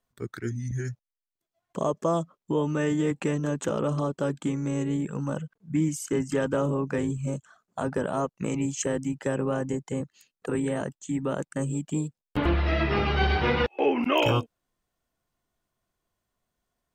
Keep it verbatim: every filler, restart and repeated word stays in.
पक रही है। पापा, वो मैं ये कहना चाह रहा था कि मेरी उम्र बीस से ज़्यादा हो गई है। अगर आप मेरी शादी करवा देते तो ये अच्छी बात नहीं थी? Oh, no! क्या